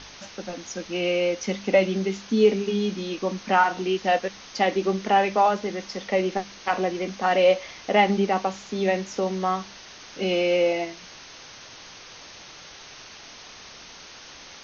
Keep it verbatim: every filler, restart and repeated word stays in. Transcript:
penso che cercherei di investirli, di comprarli, cioè, per, cioè di comprare cose per cercare di farla diventare rendita passiva, insomma. E